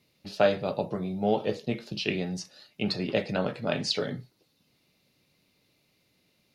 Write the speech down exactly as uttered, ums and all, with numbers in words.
in favour of bringing more ethnic Fijians into the economic mainstream.